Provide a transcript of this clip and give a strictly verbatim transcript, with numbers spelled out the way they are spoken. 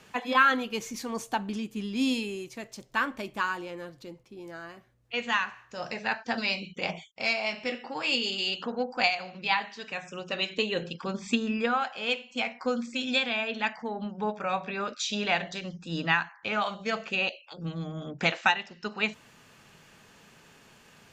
italiani che si sono stabiliti lì, cioè c'è tanta Italia in Argentina, eh. Esatto, esattamente. Eh, per cui comunque è un viaggio che assolutamente io ti consiglio e ti consiglierei la combo proprio Cile-Argentina. È ovvio che mm, per fare tutto questo